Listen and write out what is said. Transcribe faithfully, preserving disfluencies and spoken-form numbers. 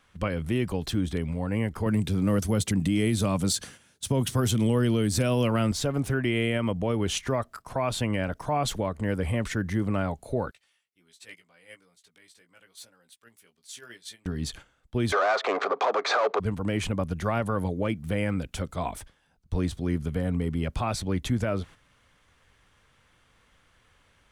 by a vehicle Tuesday morning, according to the Northwestern D A's office. Spokesperson Lori Loisel, around seven thirty a.m., a boy was struck crossing at a crosswalk near the Hampshire Juvenile Court. He was taken by ambulance to Bay State Medical Center in Springfield with serious injuries. Police are asking for the public's help with information about the driver of a white van that took off. The police believe the van may be a possibly two thousand